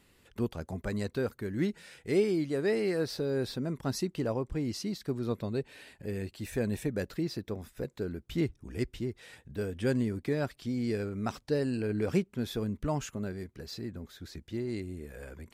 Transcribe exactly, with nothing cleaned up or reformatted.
d'autres accompagnateurs que lui, et il y avait ce, ce même principe qu'il a repris ici, ce que vous entendez, euh, qui fait un effet batterie, c'est en fait le pied, ou les pieds de John Lee Hooker qui euh, martèle le rythme sur une planche qu'on avait placée donc sous ses pieds, et euh, avec